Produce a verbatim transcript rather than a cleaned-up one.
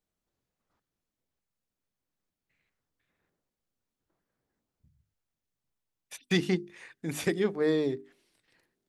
Sí, en serio fue.